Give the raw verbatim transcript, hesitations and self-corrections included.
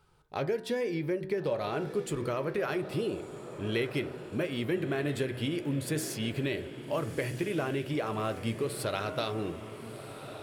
اگرچہ ایونٹ کے دوران کچھ رکاوٹیں آئی تھیں، لیکن میں ایونٹ مینیجر کی ان سے سیکھنے اور بہتری لانے کی آمادگی کو سراہتا ہوں۔